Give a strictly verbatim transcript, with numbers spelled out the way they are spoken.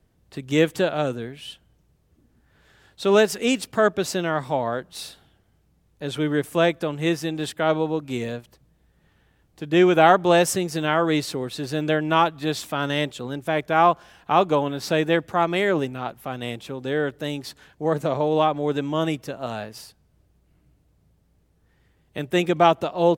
to give to others. So let's each purpose in our hearts, as we reflect on His indescribable gift, to do with our blessings and our resources, and they're not just financial. In fact, I'll I'll go on and say they're primarily not financial. There are things worth a whole lot more than money to us. And think about the ultimate